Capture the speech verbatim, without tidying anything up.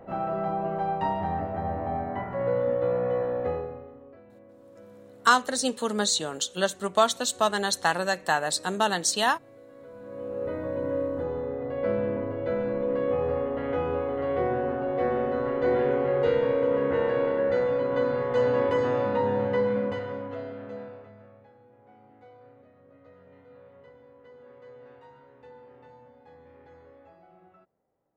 Altres informacions. Les propostes poden estar redactades en valencià